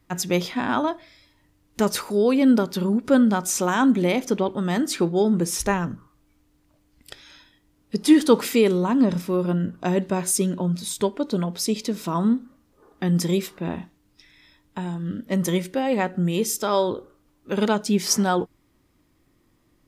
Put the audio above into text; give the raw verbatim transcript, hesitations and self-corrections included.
gaat weghalen, dat gooien, dat roepen, dat slaan blijft op dat moment gewoon bestaan. Het duurt ook veel langer voor een uitbarsting om te stoppen ten opzichte van een driftbui. Um, een driftbui gaat meestal relatief snel